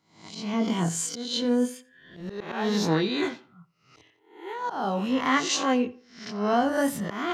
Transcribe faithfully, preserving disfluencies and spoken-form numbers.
She had to have stitches. Did I just leave? No, he actually drove us back.